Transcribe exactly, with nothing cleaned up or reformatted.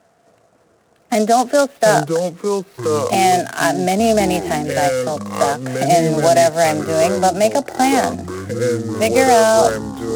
And don't feel stuck. And don't feel stuck. And uh, many, many times and I felt stuck uh, in whatever I'm doing, but make a plan. Figure out